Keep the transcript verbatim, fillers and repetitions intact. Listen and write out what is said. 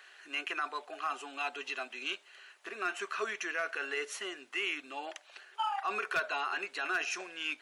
Ninki number Kong Han Zong Ado Jiramdi, Tringan to Kawitura Letsen de no America, and Jana Juni